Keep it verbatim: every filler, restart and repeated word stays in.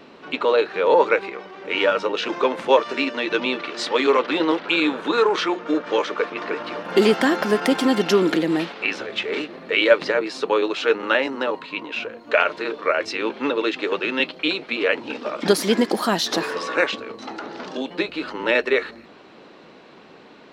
і колег-географів, я залишив комфорт рідної домівки, свою родину і вирушив у пошуках відкриттів. Літак летить над джунглями. Із речей я взяв із собою лише найнеобхідніше. Карти, рацію, невеличкий годинник і піаніно. Дослідник у хащах. Зрештою, у диких недрях